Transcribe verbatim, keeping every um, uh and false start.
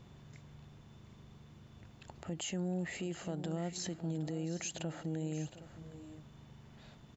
почему фифа двадцать не дают штрафные